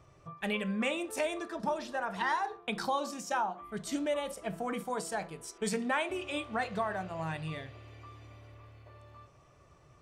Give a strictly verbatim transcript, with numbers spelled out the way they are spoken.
I need to maintain the composure that I've had and close this out for two minutes and forty-four seconds. There's a ninety-eight right guard on the line here.